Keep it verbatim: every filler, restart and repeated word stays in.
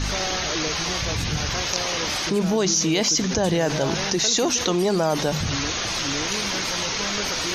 Не бойся, я всегда рядом. Ты все, что мне надо.